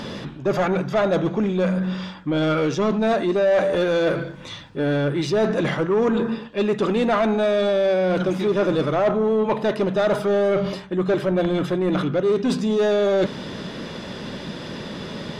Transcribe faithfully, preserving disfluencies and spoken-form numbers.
دفعنا دفعنا بكل جهدنا إلى إيجاد الحلول اللي تغنينا عن تنفيذ هذا الإضراب. ووقتها كما تعرف الوكالة الفنية للنقل البري تسدي